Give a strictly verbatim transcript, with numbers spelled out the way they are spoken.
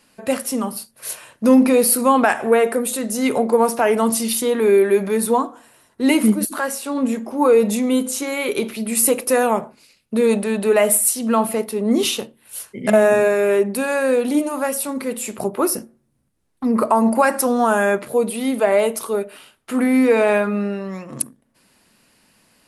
pertinente. Donc euh, souvent, bah ouais, comme je te dis, on commence par identifier le, le besoin, les Mhm. frustrations du coup euh, du métier et puis du secteur de, de, de la cible en fait niche, Mhm. euh, de l'innovation que tu proposes. Donc en quoi ton euh, produit va être plus euh,